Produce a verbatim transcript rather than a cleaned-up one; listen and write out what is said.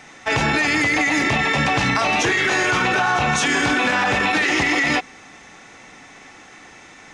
I'm dreaming about you nightly.